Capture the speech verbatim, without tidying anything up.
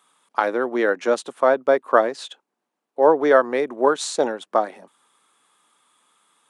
Either we are justified by Christ, or we are made worse sinners by him.